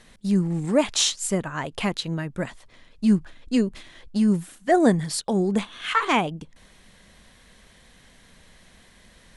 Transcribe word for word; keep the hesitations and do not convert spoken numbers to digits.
"You wretch," said I, catching my breath. You, you, you villainous old hag!"